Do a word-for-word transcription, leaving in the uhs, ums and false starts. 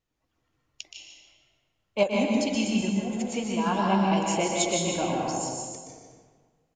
Er übte diesen Beruf zehn Jahre lang als Selbstständiger aus.